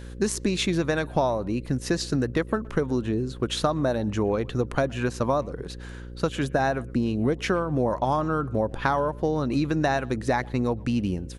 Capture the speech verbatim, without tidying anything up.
This species of inequality consists in the different privileges which some men enjoy to the prejudice of others, such as that of being richer, more honored, more powerful, and even that of exacting obedience